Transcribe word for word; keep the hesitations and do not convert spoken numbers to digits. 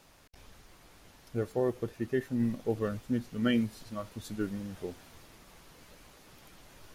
Therefore, codification over infinite domains is not considered meaningful.